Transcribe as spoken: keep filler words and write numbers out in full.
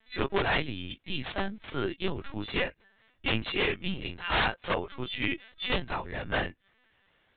这不来里第三次又出现，并且命令他走出去劝导人们。